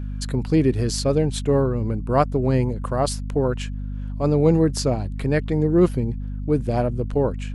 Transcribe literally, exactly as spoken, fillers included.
completed his southern storeroom and brought the wing across the porch on the windward side, connecting the roofing with that of the porch.